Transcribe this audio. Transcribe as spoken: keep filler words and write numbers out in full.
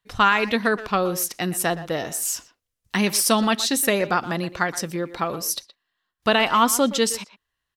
replied to her post and said this: I have so much to say about many parts of your post, but I also just